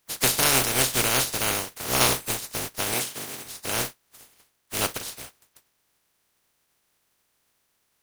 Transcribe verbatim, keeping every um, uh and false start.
Es que estaven més durades per a el cabal instantani subministrat i la pressió.